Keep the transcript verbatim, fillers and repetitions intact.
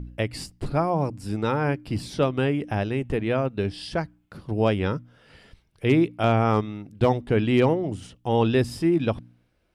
extraordinaire qui sommeille à l'intérieur de chaque croyant. Et euh, donc, les onze ont laissé leur